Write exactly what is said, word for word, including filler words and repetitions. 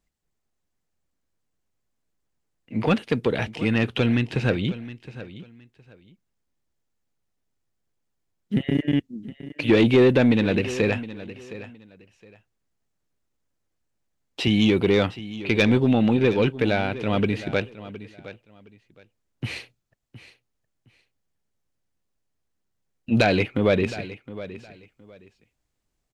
¿Cuántas temporadas tiene actualmente, sabí? Mm, que yo ahí quedé también en la tercera. Sí, yo creo. Que cambió como muy de golpe la trama principal. Dale, me parece.